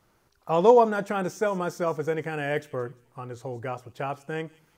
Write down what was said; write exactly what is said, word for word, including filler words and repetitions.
Although I'm not trying to sell myself as any kind of expert on this whole gospel chops thing,